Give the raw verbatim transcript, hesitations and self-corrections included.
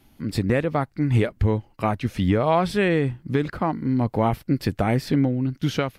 til nattevagten her på Radio fire. Og også øh, velkommen og god aften til dig, Simone. Du sørger